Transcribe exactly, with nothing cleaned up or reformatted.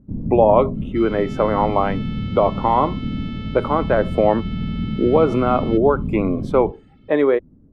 blog, Q and A selling online dot com, the contact form was not working. So anyway,